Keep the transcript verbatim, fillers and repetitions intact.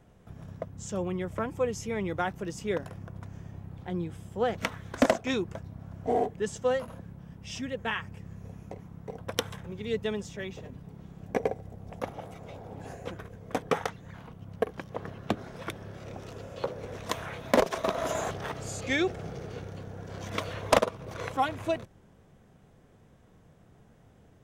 So when your front foot is here and your back foot is here, and you flick, scoop this foot, shoot it back. Let me give you a demonstration. Scoop, front foot